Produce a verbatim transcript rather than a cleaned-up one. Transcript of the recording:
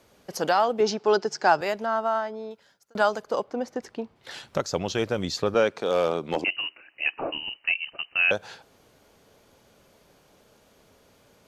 Co dál? Běží politická vyjednávání? Jste dál takto optimistický? Tak samozřejmě ten výsledek uh, mohl...